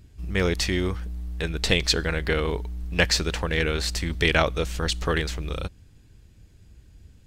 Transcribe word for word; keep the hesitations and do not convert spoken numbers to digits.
melee two and the tanks are going to go next to the tornadoes to bait out the first Proteans from the